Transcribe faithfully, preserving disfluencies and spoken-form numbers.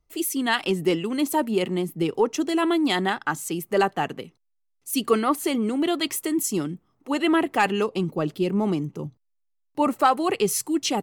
La oficina es de lunes a viernes de ocho de la mañana a seis de la tarde. Si conoce el número de extensión, puede marcarlo en cualquier momento. Por favor, escuche